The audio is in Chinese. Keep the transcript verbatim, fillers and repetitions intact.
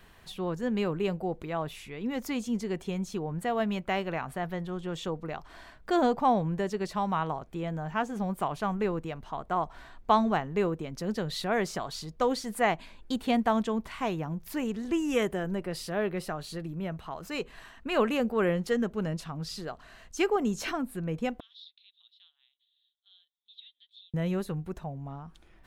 说真的没有练过不要学，因为最近这个天气我们在外面待个两三分钟就受不了，更何况我们的这个超马老爹呢，他是从早上六点跑到傍晚六点，整整十二小时都是在一天当中太阳最烈的那个十二个小时里面跑，所以没有练过的人真的不能尝试哦。结果你这样子每天八十 K 跑下来，呃，你觉得你的体能有什么不同吗？